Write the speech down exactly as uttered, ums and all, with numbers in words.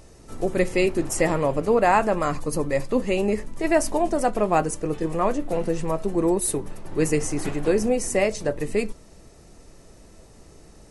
O prefeito de Serra Nova Dourada, Marcos Roberto Reiner, teve as contas aprovadas pelo Tribunal de Contas de Mato Grosso. O exercício de dois mil e sete da prefeitura